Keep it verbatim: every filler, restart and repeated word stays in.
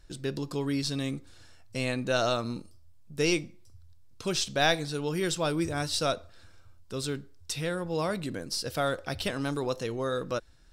There's biblical reasoning. And um, they pushed back and said, well, here's why we, I just thought those are terrible arguments. If I, I can't remember what they were, but